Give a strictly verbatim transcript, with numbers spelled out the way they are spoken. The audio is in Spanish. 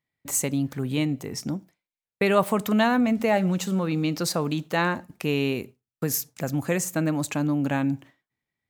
ser incluyentes, ¿no? Pero afortunadamente hay muchos movimientos ahorita que pues las mujeres están demostrando un gran